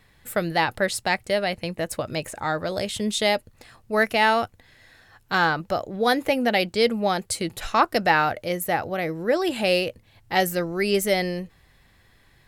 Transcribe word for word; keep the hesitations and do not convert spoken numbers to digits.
From that perspective, I think that's what makes our relationship work out. Um, but one thing that I did want to talk about is that what I really hate as the reason